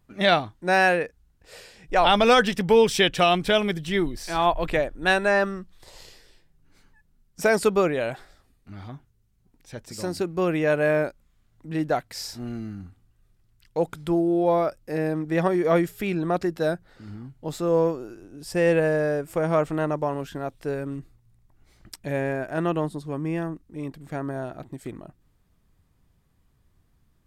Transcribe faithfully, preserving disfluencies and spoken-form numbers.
Ja. När... Ja. I'm allergic to bullshit, Tom. Tell me the juice. Ja, okej. Okay. Men... Um, sen så börjar det. Jaha. Sätts igång. Sen så börjar det bli dags. Mm. Och då... Um, vi har ju, jag har ju filmat lite. Mm. Och så säger, får jag höra från en av barnmorskorna att... Um, uh, en av de som ska vara med är inte bekväm med att ni filmar.